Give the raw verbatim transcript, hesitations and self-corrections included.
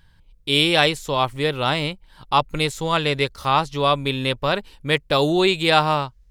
AI software राहें अपने सोआलें दे खास जोआब मिलने पर में टऊ होई गेआ हा।